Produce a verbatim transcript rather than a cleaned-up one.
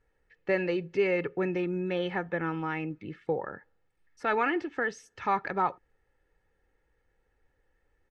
than they did when they may have been online before. So I wanted to first talk about